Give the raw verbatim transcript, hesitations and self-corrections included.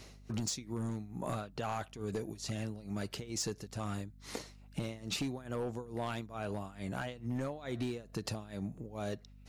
emergency room uh, doctor that was handling my case at the time, and she went over line by line. I had no idea at the time what